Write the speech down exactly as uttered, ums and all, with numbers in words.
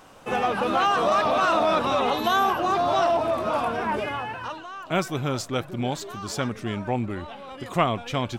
As the hearse left the mosque for the cemetery in Brøndby, the crowd chanted